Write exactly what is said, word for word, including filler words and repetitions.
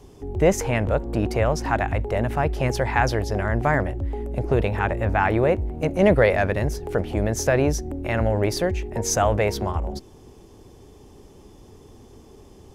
This handbook details how to identify cancer hazards in our environment, including how to evaluate and integrate evidence from human studies, animal research, and cell-based models.